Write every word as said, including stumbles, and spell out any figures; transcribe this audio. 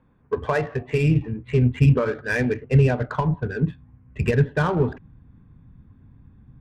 Replace the T's in Tim Tebow's name with any other consonant to get a Star Wars